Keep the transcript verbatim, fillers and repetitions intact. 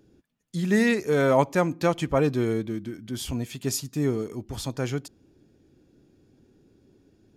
Il est, euh, en termes, tu parlais de, de, de, de son efficacité euh, au pourcentage haut.